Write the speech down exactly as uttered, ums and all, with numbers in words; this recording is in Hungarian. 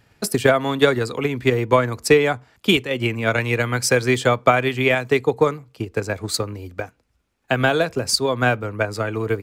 Azt is elmondja, hogy az olimpiai bajnok célja két egyéni aranyérem megszerzése a párizsi játékokon kétezer-huszonnégyben. Emellett lesz szó a Melbourneben zajló rövid